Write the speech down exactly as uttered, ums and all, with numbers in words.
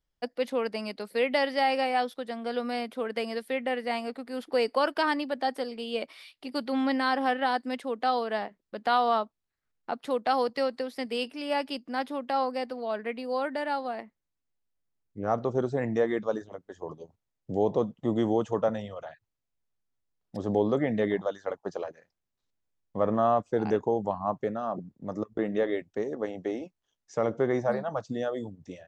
सड़क पे छोड़ देंगे तो फिर डर जाएगा, या उसको जंगलों में छोड़ देंगे तो फिर डर जाएगा, क्योंकि उसको एक और कहानी पता चल गई है कि कुतुब मीनार हर रात में छोटा हो रहा है। बताओ आप। अब छोटा होते होते उसने देख लिया कि इतना छोटा हो गया, तो वो ऑलरेडी और डरा हुआ है। यार तो फिर उसे इंडिया गेट वाली सड़क पे छोड़ दो। वो तो क्योंकि वो छोटा नहीं हो रहा है, उसे बोल दो कि इंडिया गेट वाली सड़क पे चला जाए। वरना फिर देखो वहां पे ना, मतलब इंडिया गेट पे वहीं पे ही सड़क पे कई सारी हम्म। ना मछलियां भी घूमती हैं।